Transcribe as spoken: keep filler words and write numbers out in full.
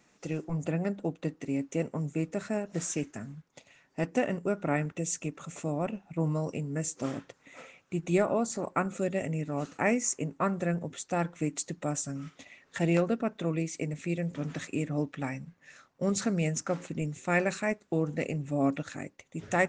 om dringend op te tree teen onwettige besetting. Hitte in oop ruimte skep gevaar, rommel en misdaad. Die D A sal antwoorde in die raad eis en aandring op sterk wetstoepassing, gereelde patrollies en 'n vyf-en-twintig uur hulplyn. Ons gemeenskap verdien veiligheid, orde en waardigheid. Die tyd